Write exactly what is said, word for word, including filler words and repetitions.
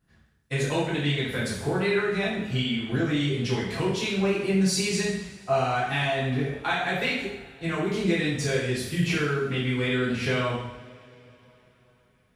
is open to being a defensive coordinator again. He really enjoyed coaching late in the season. Uh, and I, I think, you know, we can get into his future maybe later in the show.